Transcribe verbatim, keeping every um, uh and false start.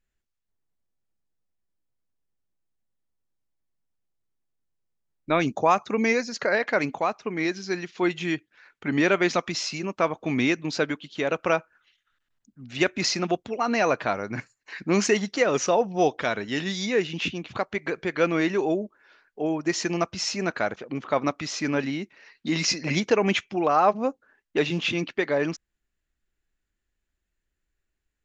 Não, em quatro meses, ca- é, cara, em quatro meses ele foi de primeira vez na piscina, tava com medo, não sabia o que que era, pra vi a piscina, vou pular nela, cara, né? Não sei o que que é, eu só vou, cara. E ele ia, a gente tinha que ficar pega- pegando ele ou, ou descendo na piscina, cara. Um ficava na piscina ali e ele se- literalmente pulava e a gente tinha que pegar ele.